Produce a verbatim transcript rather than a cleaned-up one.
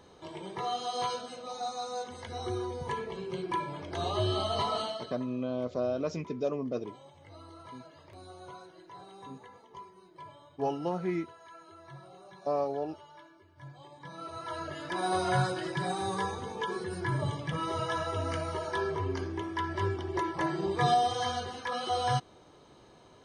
كان فلازم تبدأ له من بدري. والله اه والله